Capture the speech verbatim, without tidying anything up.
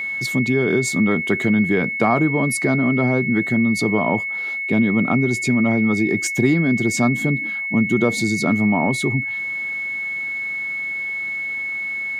von dir ist und da, da können wir darüber uns gerne unterhalten. Wir können uns aber auch gerne über ein anderes Thema unterhalten, was ich extrem interessant finde und du darfst es jetzt einfach mal aussuchen.